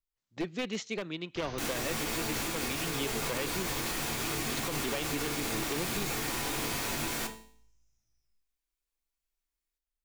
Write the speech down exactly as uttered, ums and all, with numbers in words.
दिव्य दृष्टि का मीनिंग क्या होता है? दिव्य दृष्टि का मीनिंग ये होता है कि जिसको हम डिवाइन विजन भी बोलते हैं कि